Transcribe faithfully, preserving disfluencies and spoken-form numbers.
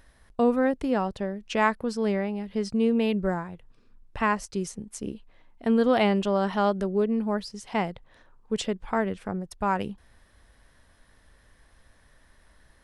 Over at the altar, Jack was leering at his new-made bride, past decency, and little Angela held the wooden horse's head, which had parted from its body.